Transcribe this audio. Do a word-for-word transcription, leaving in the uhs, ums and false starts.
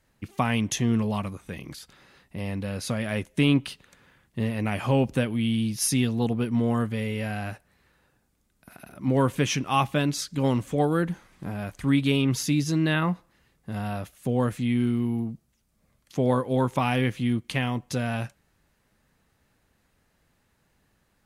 fine tune a lot of the things. And uh, so I, I think, and I hope that we see a little bit more of a uh, uh, more efficient offense going forward. Uh, three game season now, uh, four if you, four or five if you count uh,